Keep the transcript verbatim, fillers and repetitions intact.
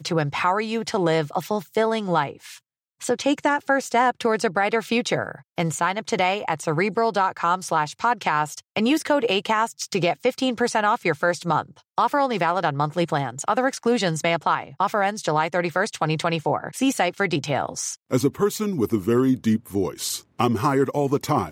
to empower you to live a fulfilling life. So take that first step towards a brighter future and sign up today at Cerebral.com slash podcast and use code ACAST to get fifteen percent off your first month. Offer only valid on monthly plans. Other exclusions may apply. Offer ends July thirty-first, twenty twenty-four. See site for details. As a person with a very deep voice, I'm hired all the time